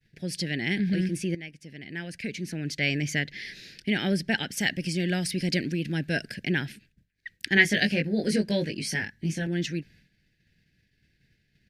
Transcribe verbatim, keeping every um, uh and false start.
positive in it, mm-hmm. or you can see the negative in it. And I was coaching someone today and they said, you know, I was a bit upset because, you know, last week I didn't read my book enough. And I said, okay, but what was your goal that you set? And he said, I wanted to read